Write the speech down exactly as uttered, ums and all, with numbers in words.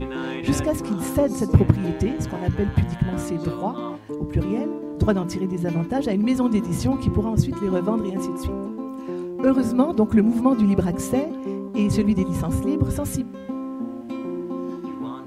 jusqu'à ce qu'il cède cette propriété, ce qu'on appelle pudiquement ses droits, au pluriel, droit d'en tirer des avantages, à une maison d'édition qui pourra ensuite les revendre et ainsi de suite. Heureusement, donc, le mouvement du libre accès et celui des licences libres sensibles